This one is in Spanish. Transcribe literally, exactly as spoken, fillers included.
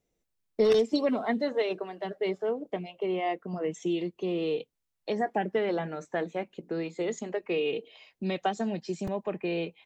Eh, sí, bueno, antes de comentarte eso, también quería como decir que esa parte de la nostalgia que tú dices, siento que me pasa muchísimo porque